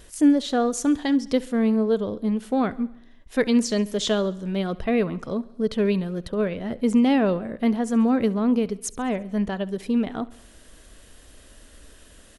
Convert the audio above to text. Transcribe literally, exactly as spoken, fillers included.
in the shell sometimes differing a little in form. For instance, the shell of the male periwinkle, Littorina littoria, is narrower and has a more elongated spire than that of the female.